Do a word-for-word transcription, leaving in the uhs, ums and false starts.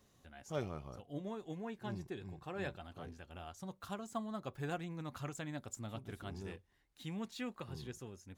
じゃないですか、はいはいはい、そう重い重い感じっていうよりこう軽やかな感じだから、うんうんうんはい、その軽さもなんかペダリングの軽さになんかつながってる感じで、ね、気持ちよく走れそうですね、